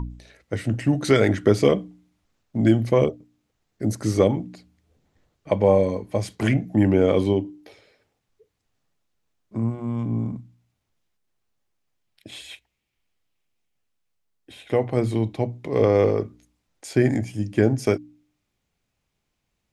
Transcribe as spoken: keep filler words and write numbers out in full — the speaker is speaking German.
Weil ich finde klug sein eigentlich besser, in dem Fall, insgesamt. Aber was bringt mir mehr? Also, mh, ich, ich glaube also Top äh, zehn Intelligenz.